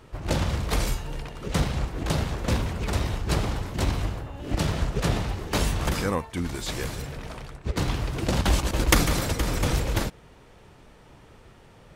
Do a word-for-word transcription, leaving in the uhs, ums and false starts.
I cannot do this yet.